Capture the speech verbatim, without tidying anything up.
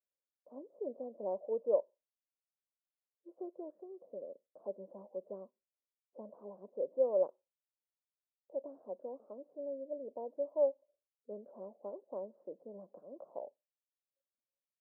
赶紧站起来呼救。一艘救生艇靠近珊瑚礁，将他俩解救了。在大海中航行了一个礼拜之后，轮船缓缓驶进了港口。